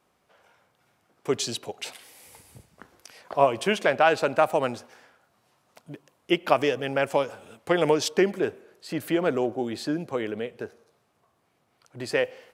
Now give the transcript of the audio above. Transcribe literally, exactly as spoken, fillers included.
på et tidspunkt. Og i Tyskland, der, er sådan, der får man ikke graveret, men man får på en eller anden måde stemplet sit firmalogo i siden på elementet. Og de sagde,